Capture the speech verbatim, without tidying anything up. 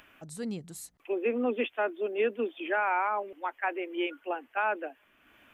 Estados Unidos. Inclusive nos Estados Unidos já há uma academia implantada